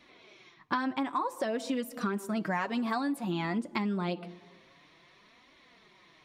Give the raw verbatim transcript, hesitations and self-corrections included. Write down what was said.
Um, and also, she was constantly grabbing Helen's hand and, like,